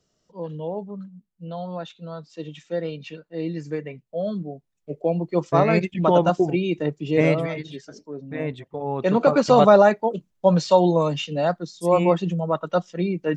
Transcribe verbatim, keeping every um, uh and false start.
O novo, não, eu acho que não seja diferente. Eles vendem combo. O combo que eu falo é tipo Vende batata como. frita, Vende, refrigerante, vende, essas coisas, né? vende. Com, Porque tu nunca a fala, pessoa vai lá e co- come só o lanche, né? A pessoa sim, gosta de uma batata frita,